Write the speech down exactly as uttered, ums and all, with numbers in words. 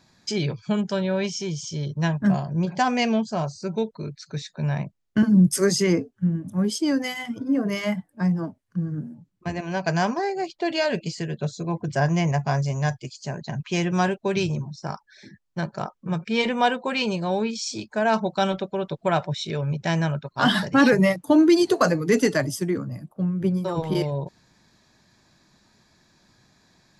しいよ。本当に美味しいし、なんうん。か見た目もさ、すごく美しくない？うん、美しい。うん、美味しいよね。いいよね。ああいうの。うん。まあでもなんか名前が一人歩きするとすごく残念な感じになってきちゃうじゃん。ピエール・マルコリーニもさ、なんか、まあピエール・マルコリーニが美味しいから他のところとコラボしようみたいなのとかあったあ、でしょ。あるね。コンビニとかでも出てたりするよね。コンビニのピエ、そう。